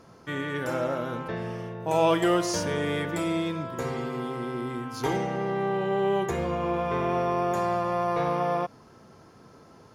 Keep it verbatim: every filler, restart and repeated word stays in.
and all your saving deeds, O